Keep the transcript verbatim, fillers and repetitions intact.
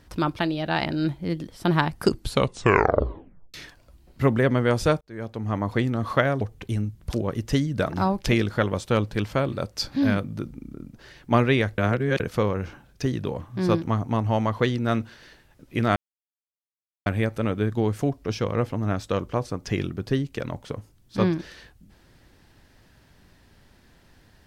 man planerar en sån här kupp. Så att säga. Problemet vi har sett är ju att de här maskinerna skäl bort in på i tiden ah, okay. till själva stöldtillfället. Mm. Eh, d- man räknar här är för tid då. Mm. Så att man, man har maskinen i närheten och det går fort att köra från den här stöldplatsen till butiken också. Så mm. att